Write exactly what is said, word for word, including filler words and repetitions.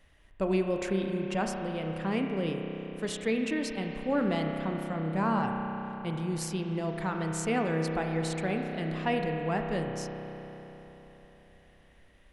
But we will treat you justly and kindly, for strangers and poor men come from God, and you seem no common sailors by your strength and height and weapons.